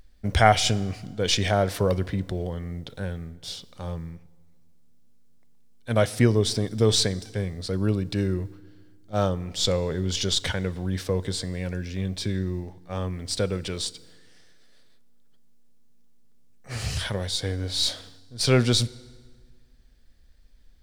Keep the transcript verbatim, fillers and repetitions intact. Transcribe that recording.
passion that she had for other people, and and um, and I feel those things, those same things. I really do. Um, so it was just kind of refocusing the energy into um, instead of just how do I say this? Instead of just